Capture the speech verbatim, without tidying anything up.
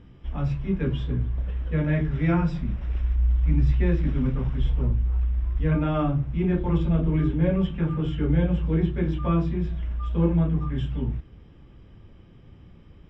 ασκήτευσε για να εκβιάσει την σχέση του με τον Χριστό, για να είναι προσανατολισμένος και αφοσιωμένος χωρίς περισπάσεις στο όνομα του Χριστού.